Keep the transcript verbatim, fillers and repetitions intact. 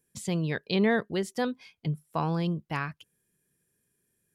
your inner wisdom and falling back